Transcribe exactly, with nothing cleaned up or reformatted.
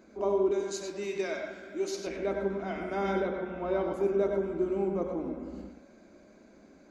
قولا سديدا يصلح لكم أعمالكم ويغفر لكم ذنوبكم